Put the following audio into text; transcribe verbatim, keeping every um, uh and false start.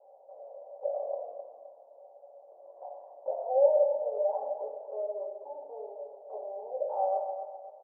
The whole idea is for you to be free of